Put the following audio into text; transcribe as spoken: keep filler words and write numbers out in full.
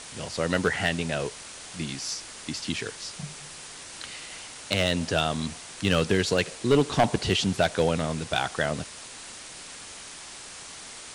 You know, so I remember handing out these these T-shirts, and um, you know, there's like little competitions that go on in the background.